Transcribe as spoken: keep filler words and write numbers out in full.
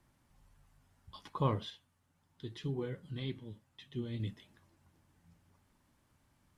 Of course, the two were unable to do anything.